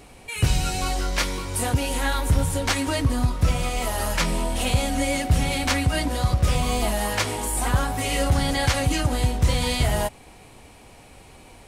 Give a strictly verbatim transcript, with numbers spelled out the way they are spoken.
Tell me how I'm supposed to breathe with no air. Can't live, can't breathe with no air. That's how I feel whenever you ain't there.